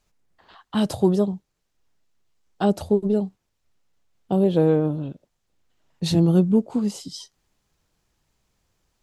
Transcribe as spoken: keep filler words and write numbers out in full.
Ah, trop bien. Ah, trop bien. Ah ouais, je- j'aimerais beaucoup aussi.